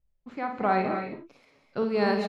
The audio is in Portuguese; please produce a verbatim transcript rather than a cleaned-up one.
Fui à praia. Aliás,